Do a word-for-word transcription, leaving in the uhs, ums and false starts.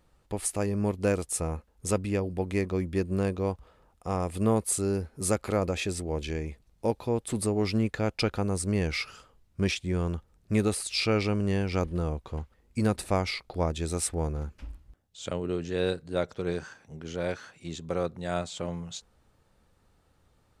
Powstaje morderca, zabija ubogiego i biednego, a w nocy zakrada się złodziej. Oko cudzołożnika czeka na zmierzch. Myśli on, nie dostrzeże mnie żadne oko. I na twarz kładzie zasłonę. Są ludzie, dla których grzech i zbrodnia są